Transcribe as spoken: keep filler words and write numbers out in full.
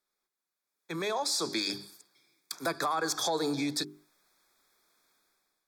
It may also be that God is calling you to